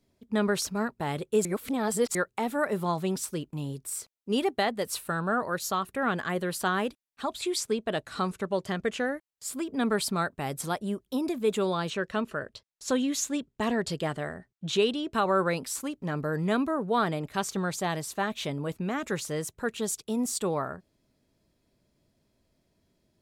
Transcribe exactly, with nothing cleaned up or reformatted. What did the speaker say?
Number Smart Bed is your fnazit your ever-evolving sleep needs. Need a bed that's firmer or softer on either side? Helps you sleep at a comfortable temperature? Sleep Number Smart Beds let you individualize your comfort, so you sleep better together. J D Power ranks Sleep Number number one in customer satisfaction with mattresses purchased in-store.